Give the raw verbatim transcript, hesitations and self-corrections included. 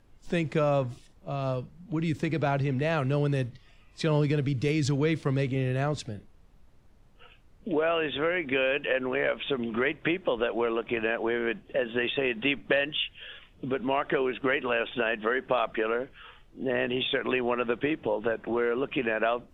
think of, uh, what do you think about him now, knowing that it's only going to be days away from making an announcement? Well, he's very good, and we have some great people that we're looking at. We have, a, as they say, a deep bench, but Marco was great last night, very popular, and he's certainly one of the people that we're looking at out